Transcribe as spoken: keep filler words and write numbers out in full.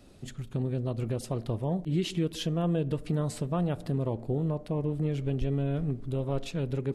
krótko mówiąc, na drogę asfaltową. Jeśli otrzymamy dofinansowania w tym roku, no to również będziemy budować drogę